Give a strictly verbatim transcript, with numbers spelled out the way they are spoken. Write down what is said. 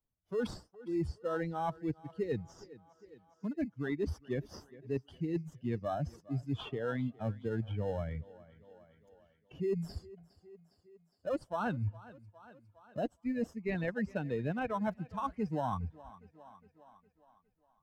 Firstly, starting off with the kids. One of the greatest gifts that kids give us is the sharing of their joy. Kids, that was fun. Let's do this again every Sunday. Then I don't have to talk as long.